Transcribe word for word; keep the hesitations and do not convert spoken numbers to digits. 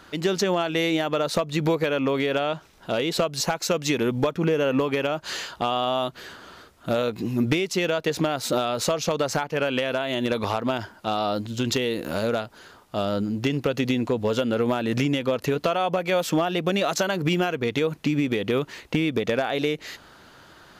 इन्जेल चाहिँ उहाँले यहाँबाट सब्जी बोकेर लगेर है सब्जी सागसब्जीहरू बटुलेर लगेर बेचेर त्यसमा सरसौदा साटेर ल्याएर यहाँनिर घरमा जुन चाहिँ एउटा दिन प्रतिदिनको भोजनहरू उहाँले लिने गर्थ्यो। तर अभाग्यवश उहाँले पनि अचानक बिमार भेट्यो, टिबी भेट्यो। टिबी भेटेर अहिले